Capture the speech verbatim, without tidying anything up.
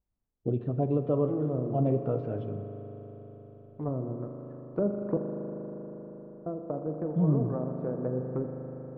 পরীক্ষা থাকলে তো আবার না অনেকে তো আছে আসবে না। না না না, জাস্ট তাদেরকে হুম। বলো ওরা হচ্ছে ম্যানেজ করে